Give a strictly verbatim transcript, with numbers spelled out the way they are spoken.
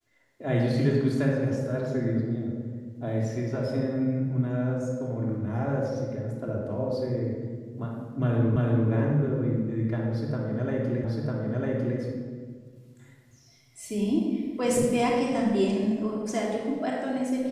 A ellos sí les gusta desgastarse, Dios mío. A veces hacen unas como lunadas y se quedan hasta las doce ma- madru- madrugando y dedicándose también a la iglesia. Sí, pues vea que también, o sea, yo comparto en ese